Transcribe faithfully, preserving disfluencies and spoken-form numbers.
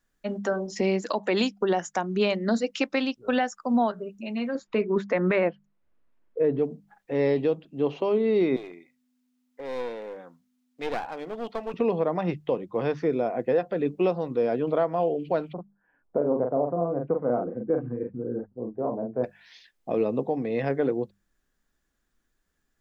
Entonces, o películas también. No sé qué películas como de géneros te gusten ver. Eh, yo, eh, yo, yo soy, eh, mira, a mí me gustan mucho los dramas históricos, es decir, la- aquellas películas donde hay un drama o un cuento, pero que está basado en hechos reales, ¿entiendes? Eh, Últimamente, hablando con mi hija que le gusta